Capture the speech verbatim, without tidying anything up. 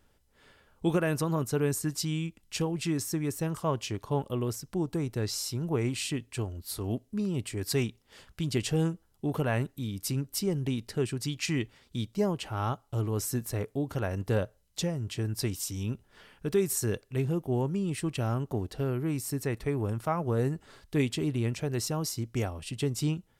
乌克兰总统泽伦斯基周日四月三号指控俄罗斯部队的行为是种族灭绝罪，并且称乌克兰已经建立特殊机制，以调查俄罗斯在乌克兰的战争罪行。而对此，联合国秘书长古特瑞斯在推文发文，对这一连串的消息表示震惊，